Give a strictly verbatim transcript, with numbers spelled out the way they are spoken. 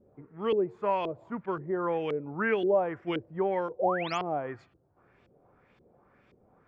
really saw a superhero in real life with your own eyes.